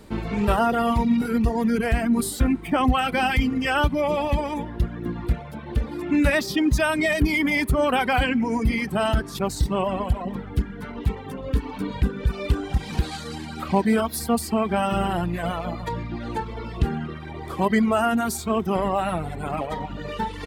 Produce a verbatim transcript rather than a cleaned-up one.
나라 없는 오늘에 무슨 평화가 있냐고. 내 심장엔 이미 돌아갈 문이 닫혔어. 겁이 없어서가 아냐, 겁이 많아서 더 알아.